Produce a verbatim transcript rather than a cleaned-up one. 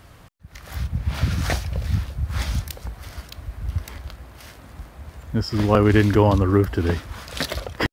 This is why we didn't go on the roof today.